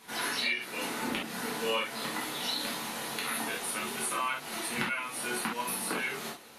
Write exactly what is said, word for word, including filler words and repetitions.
Beautiful. Good boy. That's the side. Two bounces. One, two.